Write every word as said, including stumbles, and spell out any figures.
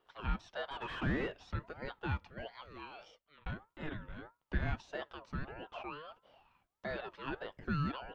Instead of shit, something like that to realize, you know, internet, they have seconds on each one, but if you have it created,